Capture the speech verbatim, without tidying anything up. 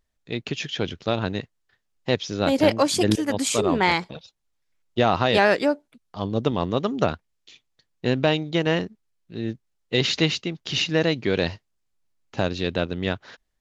E, küçük çocuklar hani hepsi Hayır, hayır, zaten o belli şekilde notlar düşünme. alacaklar. Ya hayır, Ya yok, anladım anladım da yani ben gene e, eşleştiğim kişilere göre tercih ederdim ya.